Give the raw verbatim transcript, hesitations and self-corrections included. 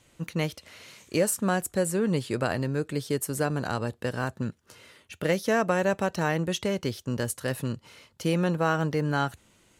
Knecht erstmals persönlich über eine mögliche Zusammenarbeit beraten. Sprecher beider Parteien bestätigten das Treffen. Themen waren demnach